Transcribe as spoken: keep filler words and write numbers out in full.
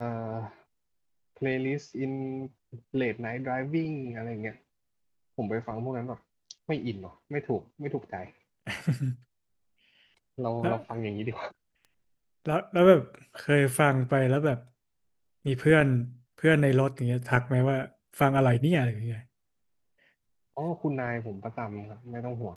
อ่า playlist in late night driving อะไรเงี้ยผมไปฟังพวกนั้นแบบไม่อินหรอไม่ถูกไม่ถูกใจ เราเราฟังอย่างนี้ดีกว่าแล้วแล้วแบบเคยฟังไปแล้วแบบมีเพื่อนเพื่อนในรถอย่างเงี้ยทักไหมว่าฟังอะไรเนี่ยอะไรอย่างเงี้ยอ๋อคุณนายผมประจำครับไม่ต้องห่วง